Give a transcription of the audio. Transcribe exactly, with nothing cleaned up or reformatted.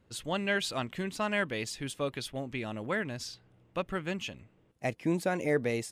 There's one nurse on Kunsan Air Base whose focus won't be on awareness, but prevention. At Kunsan Air Base,